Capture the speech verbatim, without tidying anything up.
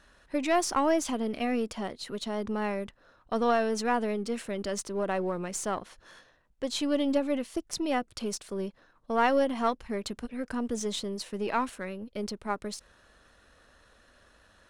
Her dress always had an airy touch, which I admired, although I was rather indifferent as to what I wore myself. But she would endeavor to fix me up tastefully, while I would help her to put her compositions for the offering into proper